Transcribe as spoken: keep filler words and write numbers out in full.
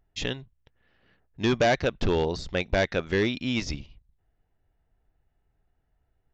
New backup tools make backup very easy.